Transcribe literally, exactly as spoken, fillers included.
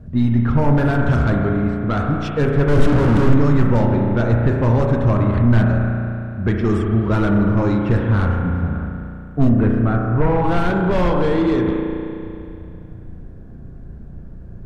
دید کاملا تخیلی است و هیچ ارتباطی با دنیای واقعی و اتفاقات تاریخ ندارد به جز بوقلمون‌هایی که حرف میزنند. اون قسمت واقعا واقعیه.